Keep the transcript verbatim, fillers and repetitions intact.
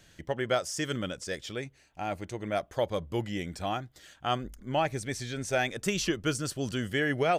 Probably about seven minutes actually, uh, if we're talking about proper boogieing time. Um, Mike has messaged in saying, a t-shirt business will do very well